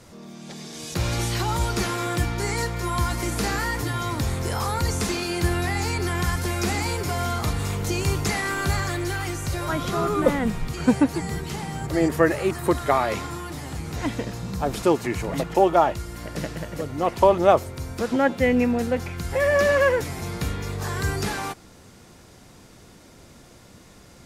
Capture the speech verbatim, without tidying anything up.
My short man. I mean, for an eight foot guy, I'm still too short. I'm a tall guy, but not tall enough. But not anymore, look.